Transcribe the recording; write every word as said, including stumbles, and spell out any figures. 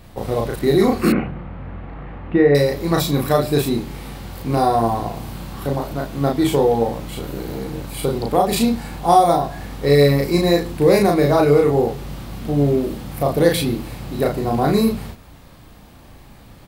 το θέμα παιχνιδιού και είμαστε στην ευχάριστη θέση να, να, να πείσω σε δημοπράτηση. Άρα ε, είναι το ένα μεγάλο έργο που θα τρέξει για την Αμανή.